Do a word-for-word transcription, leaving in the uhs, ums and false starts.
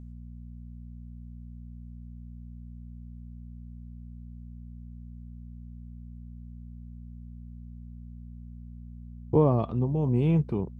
Pô, no momento.